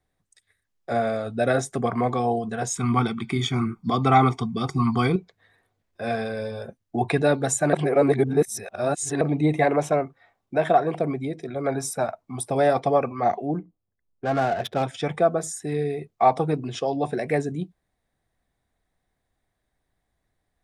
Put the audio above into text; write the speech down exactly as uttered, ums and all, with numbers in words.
آه، درست برمجة ودرست الموبايل ابلكيشن، بقدر اعمل تطبيقات للموبايل آه وكده. بس انا رن لسه بس الانترميديت، يعني مثلا داخل على الانترميديت اللي انا لسه مستواي يعتبر معقول ان انا اشتغل في شركة. بس آه، اعتقد ان شاء الله في الاجازة دي